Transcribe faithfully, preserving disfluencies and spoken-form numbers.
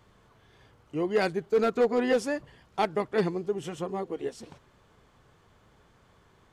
যোগী আদিত্যনাথেও কৰি আছে আৰু ডক্টৰ হেমন্ত বিশ্ব শৰ্মাও কৰি আছে।